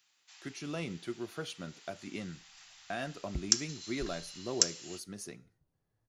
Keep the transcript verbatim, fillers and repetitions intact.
Cuchulainn took refreshment at the inn, and on leaving realized Loeg was missing.